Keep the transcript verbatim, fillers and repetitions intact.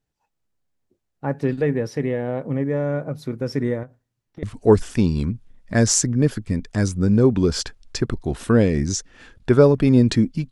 Ah, entonces la idea sería, una idea absurda sería, or theme as significant as the noblest typical phrase, developing into